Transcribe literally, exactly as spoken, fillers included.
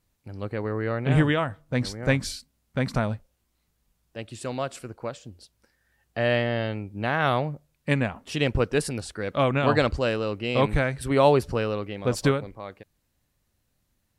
And look at where we are now. And here we are. Thanks, we are. thanks, thanks, Tyler. Thank you so much for the questions. And now, and now she didn't put this in the script. Oh no, we're gonna play a little game. Okay, because we always play a little game. On Let's do it. Podcast.